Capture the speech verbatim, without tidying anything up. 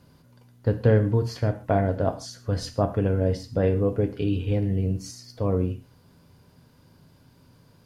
The term "bootstrap paradox" was popularized by Robert A. Heinlein's story.